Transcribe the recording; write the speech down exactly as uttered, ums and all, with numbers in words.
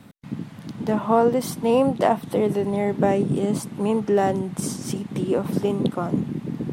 The hall is named after the nearby East Midlands city of Lincoln.